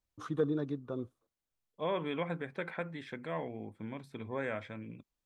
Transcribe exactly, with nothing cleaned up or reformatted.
مفيدة لينا جدا. اه، الواحد بيحتاج حد يشجعه في ممارسة الهواية عشان